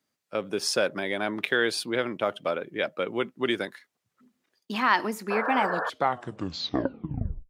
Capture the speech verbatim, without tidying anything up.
of this set, Megan? I'm curious. We haven't talked about it yet, but what what do you think? Yeah, it was weird when I looked back at this set.